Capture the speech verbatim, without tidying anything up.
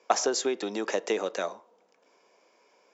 fastest way to New Cathay Hotel.